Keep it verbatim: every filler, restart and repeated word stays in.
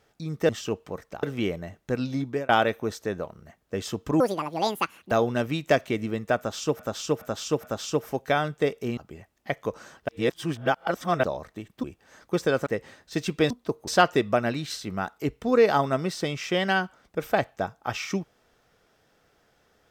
insopportabile per liberare queste donne dai soprusi, dalla violenza, da una vita che è diventata softa, softa, softa, soffocante e instabile. Ecco, la torti. Questa è la trate. Se ci pensate, banalissima, eppure ha una messa in scena perfetta, asciutta.